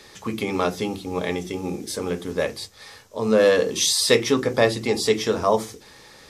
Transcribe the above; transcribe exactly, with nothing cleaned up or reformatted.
quickening my thinking or anything similar to that. On the sexual capacity and sexual health,